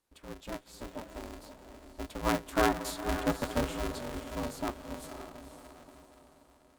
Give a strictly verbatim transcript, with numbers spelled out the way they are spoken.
to reject simple things, and to write tracts, interpretations, and philosophical songs.